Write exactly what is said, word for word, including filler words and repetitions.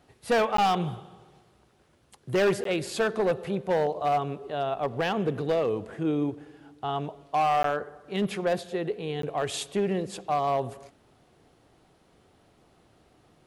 So um, there's a circle of people um, uh, around the globe who um, are interested and are students of